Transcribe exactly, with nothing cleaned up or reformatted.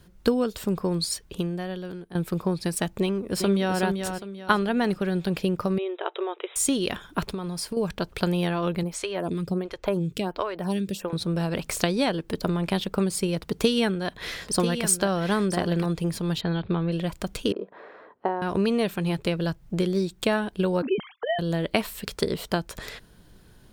dolt funktionshinder eller en funktionsnedsättning som gör, som, att gör, som gör andra människor runt omkring kommer ju inte automatiskt se att man har svårt att planera och organisera. Man kommer inte tänka att oj, det här är en person som behöver extra hjälp, utan man kanske kommer se ett beteende, beteende som verkar störande som eller verkar... någonting som man känner att man vill rätta till. Uh, och min erfarenhet är väl att det är lika logiskt eller effektivt att